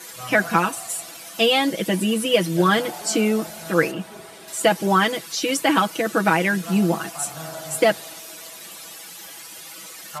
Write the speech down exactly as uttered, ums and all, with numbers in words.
care costs, and it's as easy as one, two, three. Step one, choose the healthcare provider you want. Step